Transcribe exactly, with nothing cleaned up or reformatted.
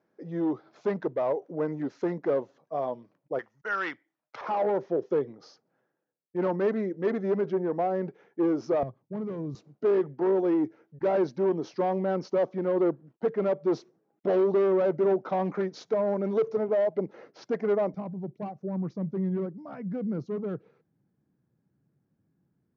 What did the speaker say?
you think about when you think of um, like very powerful things. You know, maybe maybe the image in your mind is uh, one of those big, burly guys doing the strongman stuff. You know, they're picking up this boulder, right, big old concrete stone, and lifting it up and sticking it on top of a platform or something, and you're like, my goodness. Or they're